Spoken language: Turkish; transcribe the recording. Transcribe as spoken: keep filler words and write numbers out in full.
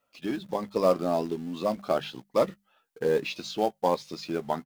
ki döviz bankalardan aldığımız zam karşılıklar e, işte swap vasıtasıyla bank